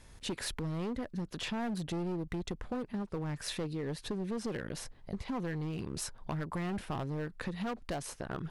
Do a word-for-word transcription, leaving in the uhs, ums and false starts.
She explained that the child's duty would be to point out the wax figures to the visitors and tell their names, while her grandfather could help dust them.